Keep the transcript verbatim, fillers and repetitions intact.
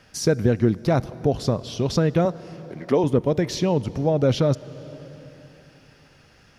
sept virgule quatre pour cent sur cinq ans, une clause de protection du pouvoir d'achat